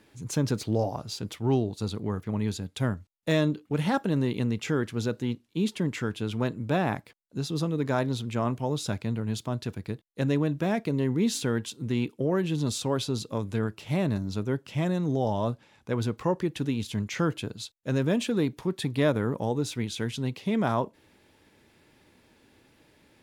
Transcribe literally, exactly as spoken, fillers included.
since it's laws, it's rules, as it were, if you want to use that term. And what happened in the in the church was that the Eastern churches went back. This was under the guidance of John Paul the Second during his pontificate, and they went back and they researched the origins and sources of their canons, of their canon law that was appropriate to the Eastern churches. And they eventually put together all this research, and they came out